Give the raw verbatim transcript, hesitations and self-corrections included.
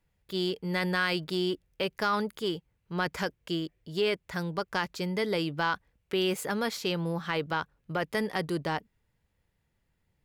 ꯀꯤ ꯅꯅꯥꯏꯒꯤ ꯑꯦꯀꯥꯎꯟꯠꯀꯤ ꯃꯊꯛꯀꯤ ꯌꯦꯠ ꯊꯪꯕ ꯀꯥꯆꯤꯟꯗ ꯂꯩꯕ ꯄꯦꯖ ꯑꯃ ꯁꯦꯝꯃꯨ ꯍꯥꯏꯕ ꯕꯇꯟ ꯑꯗꯨꯗ